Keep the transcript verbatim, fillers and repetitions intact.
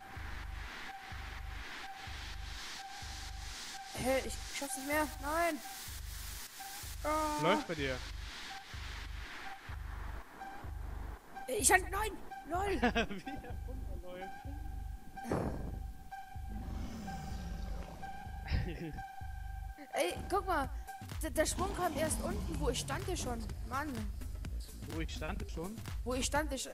Hey, ich schaff's nicht mehr. Nein. Oh. Läuft bei dir. Ich halt. Nein! Lol! Wie der Pumper läuft. Ey, guck mal. Der, der Sprung kam erst unten, wo ich stande schon. Mann. Wo ich stande schon? Wo ich stande schon.